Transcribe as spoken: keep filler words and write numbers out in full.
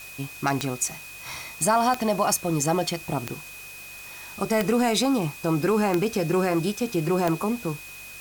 manželce. Zalhat nebo aspoň zamlčet pravdu. O té druhé ženě, tom druhém bytě, druhém dítěti, druhém kontu